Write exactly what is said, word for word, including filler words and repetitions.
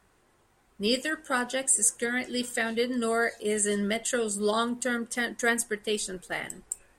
Neither project is currently funded nor is in Metro's long-term transportation plan.